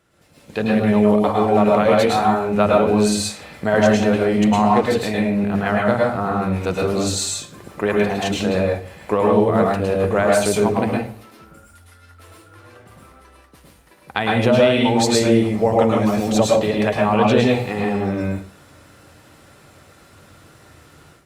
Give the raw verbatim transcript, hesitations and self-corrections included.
Didn't know a whole lot about, and that it was merging into a huge market in America, and that there was great potential to grow and to progress through the company. I enjoy mostly working with most up-to-date technology. Um,